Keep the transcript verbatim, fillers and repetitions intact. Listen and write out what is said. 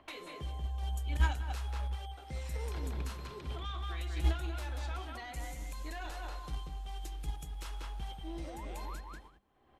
Get up. Come on, Chris. You know you got a show today. Get up.